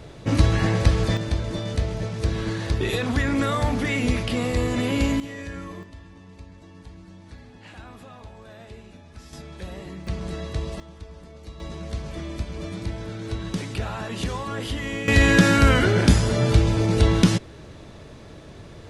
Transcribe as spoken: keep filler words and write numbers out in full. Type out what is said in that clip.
And with no beginning, you have always been. God, you're here.